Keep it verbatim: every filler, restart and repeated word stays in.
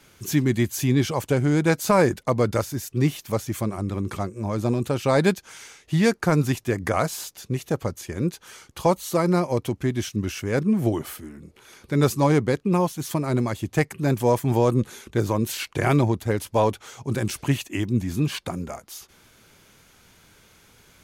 sie medizinisch auf der Höhe der Zeit. Aber das ist nicht, was sie von anderen Krankenhäusern unterscheidet. Hier kann sich der Gast, nicht der Patient, trotz seiner orthopädischen Beschwerden wohlfühlen. Denn das neue Bettenhaus ist von einem Architekten entworfen worden, der sonst Sternehotels baut und entspricht eben diesen Standards.